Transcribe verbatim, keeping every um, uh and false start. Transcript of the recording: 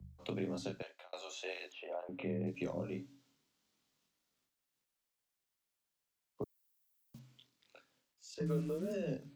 prima se per caso se c'è anche Pioli. Secondo me